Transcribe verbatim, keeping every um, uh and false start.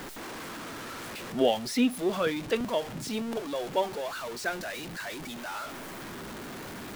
黃師傅去丁角尖屋路幫個後生仔睇電打